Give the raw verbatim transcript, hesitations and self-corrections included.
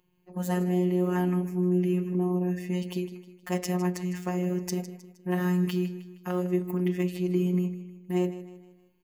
kuza maelewano, uvumilivu na urafiki kati ya mataifa yote, rangi au vikundi vya kidini na